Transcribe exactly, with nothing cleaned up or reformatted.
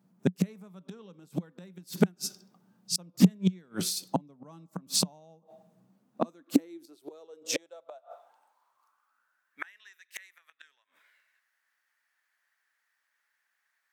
The cave of Adullam is where David spent some ten years on the run from Saul. Other caves as well in Judah, but mainly the cave of Adullam.